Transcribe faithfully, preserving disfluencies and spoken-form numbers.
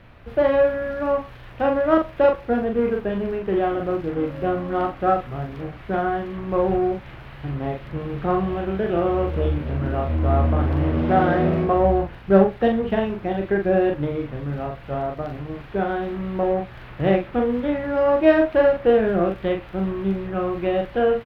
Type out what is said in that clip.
Pharaoh, time to rock top, running through the penny wink, the yellow boat, the big dumb rock top, minus sign bow. And next can come with a little pig, and a rock top on his sign bow. Broken shank and a crooked knee, and a rock top on his sign bow. Take from zero, get to zero, take from zero, get to